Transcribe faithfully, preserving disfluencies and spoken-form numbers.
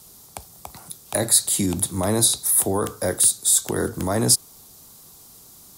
x cubed minus four x squared minus